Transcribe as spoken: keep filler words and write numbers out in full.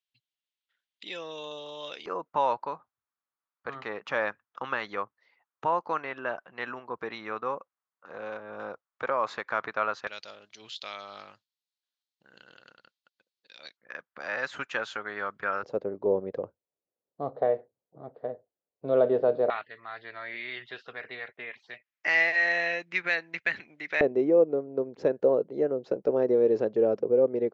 Io io poco, Mh. perché cioè, o meglio, poco nel nel lungo periodo, ehm, però se capita la serata giusta, ehm, è è successo che io abbia alzato il gomito. Okay, okay. Nulla di esagerato immagino, il giusto per divertirsi. Ehm, dipen dipen dipende, io non non sento io non sento mai di aver esagerato, però mi ri